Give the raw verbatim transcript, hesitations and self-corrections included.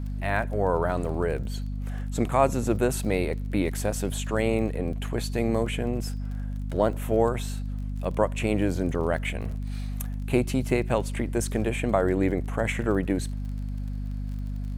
at or around the ribs. Some causes of this may be excessive strain in twisting motions, blunt force, abrupt changes in direction. K T tape helps treat this condition by relieving pressure to reduce